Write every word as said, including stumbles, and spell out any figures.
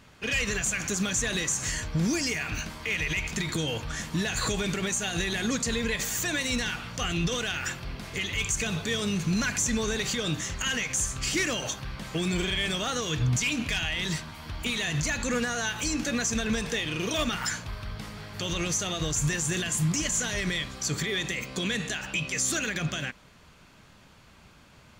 Rey de las artes marciales, William el Eléctrico. La joven promesa de la lucha libre femenina, Pandora. El ex campeón máximo de Legión, Alex Hero. Un renovado Jin Kyle. Y la ya coronada internacionalmente, Roma. Todos los sábados desde las diez a eme. Suscríbete, comenta y que suene la campana.